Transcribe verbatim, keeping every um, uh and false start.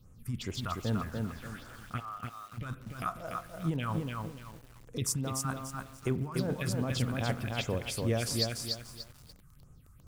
future stuff in there. In there. Uh, but, uh, you know, you know, it's not, it's not it wasn't it as much of an active choice. Yes, yes, yes.